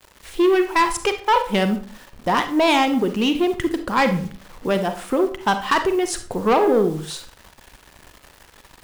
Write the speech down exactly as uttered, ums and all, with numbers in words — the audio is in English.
If he would ask it of him, that man would lead him to the garden where the fruit of happiness grows.